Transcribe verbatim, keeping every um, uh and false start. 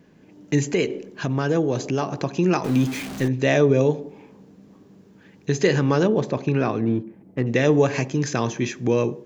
Instead, her mother was loud, talking loudly, and there will. Instead, her mother was talking loudly, and there were hacking sounds which were